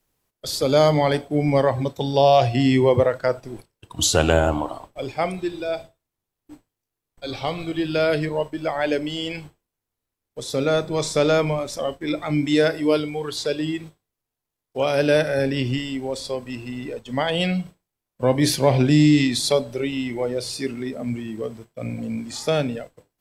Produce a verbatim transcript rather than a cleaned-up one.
Assalamualaikum warahmatullahi wabarakatuh. Waalaikumsalam. Alhamdulillah. Alhamdulillahi rabbil alamin. Wassalatu wassalamu asrafil anbiya'i wal mursalin wa ala alihi wa sahbihi ajma'in. Rabbi israh li sadri wa yassir li amri wa datan min lisani yaqul.